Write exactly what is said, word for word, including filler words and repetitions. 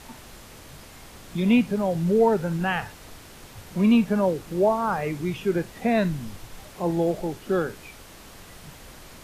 You need to know more than that. We need to know why we should attend a local church.